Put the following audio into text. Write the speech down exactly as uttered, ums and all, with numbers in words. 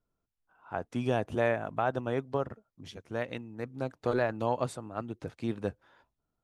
هتيجي هتلاقي بعد ما يكبر مش هتلاقي ان ابنك طالع ان هو اصلا ما عنده التفكير ده.